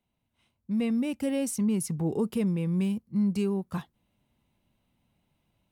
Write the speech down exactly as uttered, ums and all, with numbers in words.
Mmemme ekeresimesi bụ oke mmemme ndị ụka.